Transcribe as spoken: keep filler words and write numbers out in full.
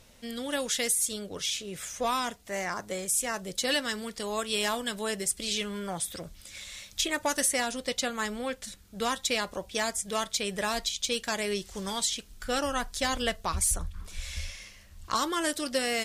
nu reușesc singuri și foarte adesea, de cele mai multe ori, ei au nevoie de sprijinul nostru. Cine poate să-i ajute cel mai mult? Doar cei apropiați, doar cei dragi, cei care îi cunosc și cărora chiar le pasă. Am alături de